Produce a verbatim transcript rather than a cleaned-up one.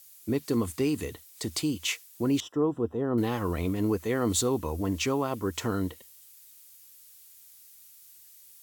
Miktam of David, to teach, when he strove with Aram Naharaim and with Aram Zobah when Joab returned.